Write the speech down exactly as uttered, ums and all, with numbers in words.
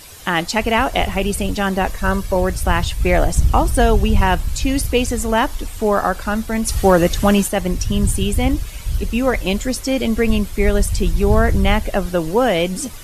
Uh, check it out at HeidiSt.John.com forward slash fearless. Also, we have two spaces left for our conference for the twenty seventeen season. If you are interested in bringing Fearless to your neck of the woods,